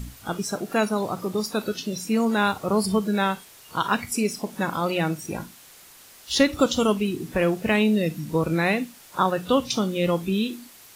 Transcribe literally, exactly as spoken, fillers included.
aby sa ukázalo ako dostatočne silná, rozhodná a akcieschopná aliancia. Všetko, čo robí pre Ukrajinu, je výborné, ale to, čo nerobí,